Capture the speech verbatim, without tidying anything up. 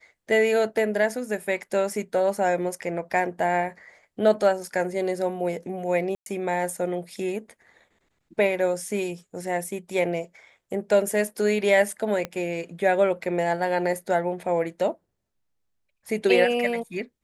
Te digo, tendrá sus defectos y todos sabemos que no canta, no todas sus canciones son muy buenísimas, son un hit, pero sí, o sea, sí tiene. Entonces, ¿tú dirías como de que yo hago lo que me da la gana es tu álbum favorito? Si tuvieras que Eh, elegir.